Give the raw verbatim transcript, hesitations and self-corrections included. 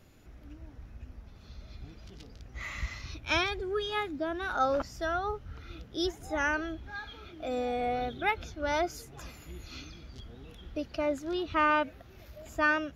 And we are gonna also eat some uh, breakfast because we have some